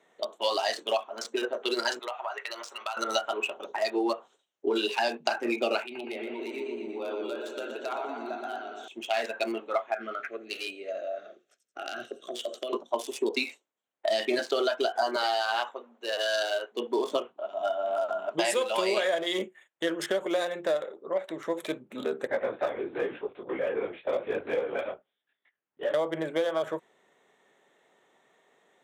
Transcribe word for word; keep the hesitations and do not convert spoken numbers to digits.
اطفال عايز جراحه، ناس كده كانت بتقول انا عايز جراحه بعد كده مثلا بعد ما دخلوا شافوا الحياه جوه والحياه بتاعت الجراحين بيعملوا ايه واللايف ستايل بتاعهم، لا مش, مش عايز اكمل جراحه، اما انا اخد لي هاخد تخصص اطفال تخصص لطيف. في ناس تقول لك لا انا هاخد طب اسر. بالظبط، هو يعني ايه هي المشكله كلها ان انت رحت وشفت الدكاتره بتعمل ازاي وشفت كل عياده بيشتغل فيها ازاي ولا لا. يعني هو بالنسبه لي انا شفت